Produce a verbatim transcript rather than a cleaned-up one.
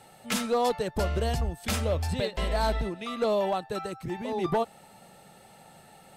Amigo, te pondré en un filo, sí. Penderás de un hilo o antes de escribir oh. mi voz.